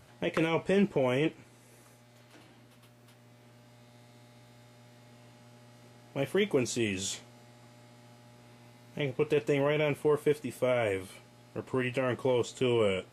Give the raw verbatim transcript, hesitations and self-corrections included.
I can now pinpoint my frequencies. I can put that thing right on four fifty-five, or pretty darn close to it.